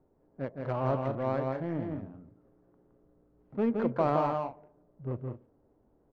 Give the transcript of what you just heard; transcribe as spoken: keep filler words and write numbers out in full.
at God's right hand. Think about the